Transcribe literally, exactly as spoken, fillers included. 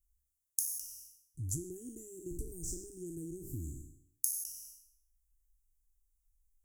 Jumanne nĩ tũgacemania Nairobi.